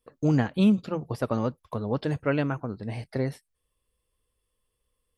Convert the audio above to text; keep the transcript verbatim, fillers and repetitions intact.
una intro, o sea, cuando, vos- cuando vos tenés problemas, cuando tenés estrés,